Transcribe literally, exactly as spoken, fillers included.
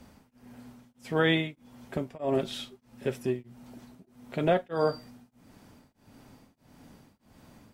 three components. If the connector